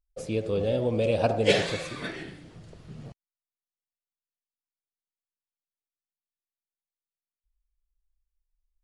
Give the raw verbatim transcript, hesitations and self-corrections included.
शख्सियत हो जाए, वो मेरे हर दिन की शख्सियत।